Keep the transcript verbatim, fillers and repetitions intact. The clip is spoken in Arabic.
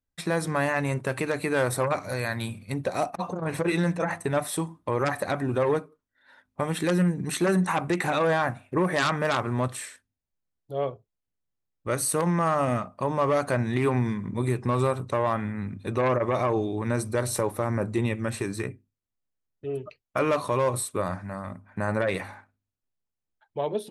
مش لازمة يعني، انت كده كده سواء يعني انت أ- اقوى من الفريق اللي انت راح تنافسه او راح تقابله دوت. فمش لازم مش لازم تحبكها قوي يعني، روح يا عم العب الماتش. اه. بس هما هما بقى كان ليهم وجهة نظر طبعا، إدارة بقى وناس دارسة وفاهمة الدنيا ماشية ازاي. مم. قال لك خلاص بقى احنا احنا هنريح. ما هو بص